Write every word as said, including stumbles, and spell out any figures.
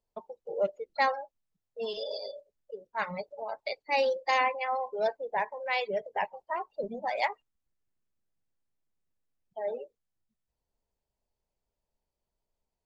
nó phục vụ ở phía trong thì thỉnh thoảng ấy chúng nó sẽ thay ca nhau, đứa thì dán hôm nay, đứa thì dán hôm khác, kiểu như vậy á. Đấy.